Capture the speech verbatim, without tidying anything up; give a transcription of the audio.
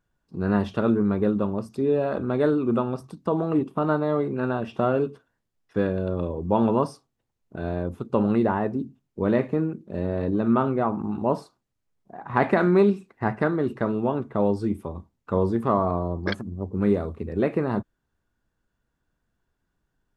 ان انا هشتغل بالمجال دراستي. المجال دراستي التمريض، فانا ناوي ان انا اشتغل في بره مصر، آه، في التمريض عادي. ولكن آه، لما ارجع مصر هكمل هكمل كممرض، كوظيفة كوظيفة مثلا حكومية او كده، لكن